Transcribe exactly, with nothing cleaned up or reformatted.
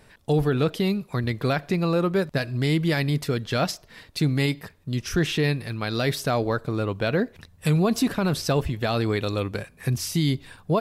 overlooking or neglecting a little bit that maybe I need to adjust to make nutrition and my lifestyle work a little better. And once you kind of self-evaluate a little bit and see what